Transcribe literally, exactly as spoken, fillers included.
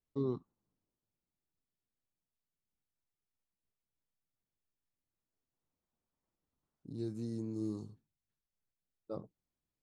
إمم. يا ديني. لأ.